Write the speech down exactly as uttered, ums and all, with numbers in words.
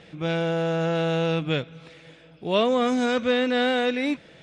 باب ووهبنا لك